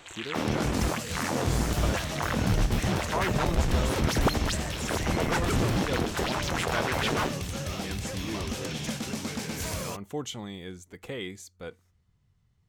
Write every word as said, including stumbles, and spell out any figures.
Peter? Probably moments ago, unfortunately is the case, but